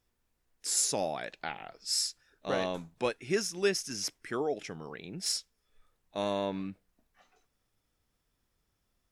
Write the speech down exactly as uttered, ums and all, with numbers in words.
saw it as. Right. Um, but his list is pure Ultramarines. Um,